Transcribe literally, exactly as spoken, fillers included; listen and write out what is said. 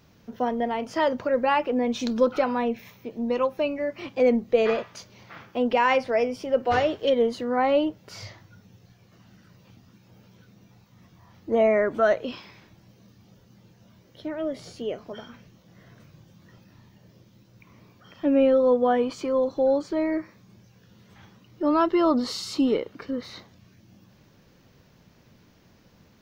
fun. Then I decided to put her back, and then she looked at my f middle finger and then bit it. And guys, ready to see the bite? It is right there, but can't really see it. Hold on. I made a little white. You see little holes there? You'll not be able to see it because